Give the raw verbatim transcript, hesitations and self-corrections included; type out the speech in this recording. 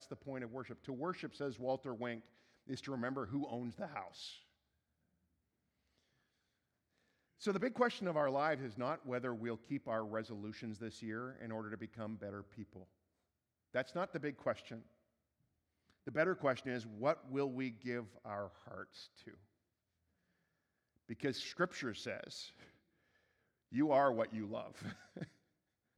the point of worship. To worship, says Walter Wink, is to remember who owns the house. So the big question of our lives is not whether we'll keep our resolutions this year in order to become better people. That's not the big question. The better question is, what will we give our hearts to? Because Scripture says, you are what you love.